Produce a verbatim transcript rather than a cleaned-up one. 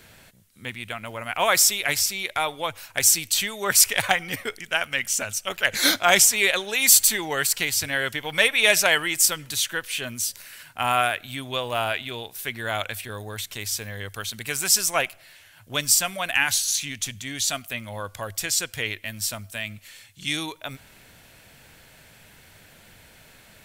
Maybe you don't know what I'm at. Oh, I see, I see, uh, what, I see two worst case, I knew, that makes sense. Okay, I see at least two worst case scenario people. Maybe as I read some descriptions, uh, you will, uh, you'll figure out if you're a worst case scenario person. Because this is like, when someone asks you to do something or participate in something, you... Um,